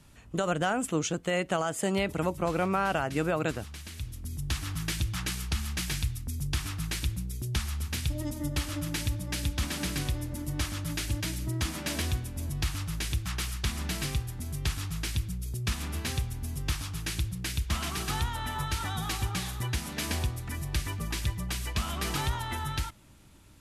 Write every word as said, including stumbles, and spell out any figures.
Dobar dan, slušate talasanje prvog programa Radio Beograda.